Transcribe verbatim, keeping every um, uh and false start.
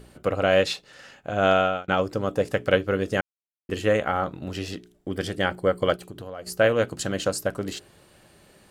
prohraješ uh, na automatech, tak pravděpodobně tě nějak držej a můžeš udržet nějakou jako laťku toho lifestylu, jako přemýšlel jsi takhle, když